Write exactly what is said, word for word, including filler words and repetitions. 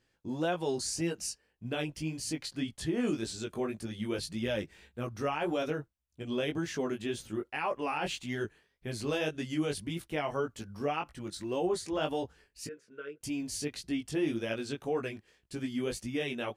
level since nineteen sixty-two. This is according to the U S D A. Now, dry weather and labor shortages throughout last year has led the U S beef cow herd to drop to its lowest level since nineteen sixty-two. That is according to the U S D A. Now,